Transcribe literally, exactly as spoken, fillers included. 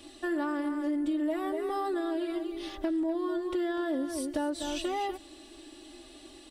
allein sind die Lämmerlein, der Mond, der ist das Chef.